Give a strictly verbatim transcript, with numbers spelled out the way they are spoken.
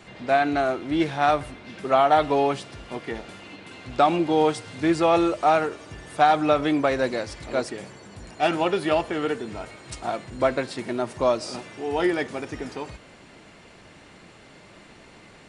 Then uh, we have Rada Gosht, okay, Dum Gosht. These all are fab loving by the guest. Okay. And what is your favorite in that? Uh, butter chicken, of course. Uh, why you like butter chicken so?